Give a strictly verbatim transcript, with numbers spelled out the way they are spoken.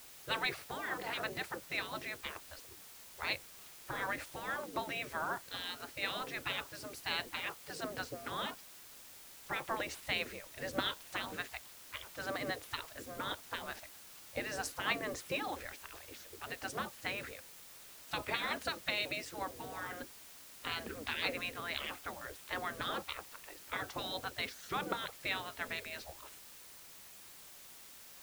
The Reformed have a different theology of baptism, right? For a Reformed believer, uh, the theology of baptism said baptism does not properly save you. It is not salvific. Baptism in itself is not salvific. It is a sign and seal of your salvation, but it does not save you. So parents of babies who are born and who died immediately afterwards and were not baptized are told that they should not feel that their baby is lost.